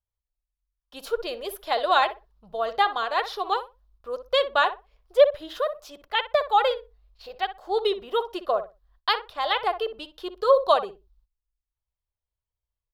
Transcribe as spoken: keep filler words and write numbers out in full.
কিছু টেনিস খেলোয়াড় বলটা মারার সময় প্রত্যেকবার যে ভীষণ চিৎকারটা করেন সেটা খুবই বিরক্তিকর আর খেলাটাকে বিক্ষিপ্তও করে।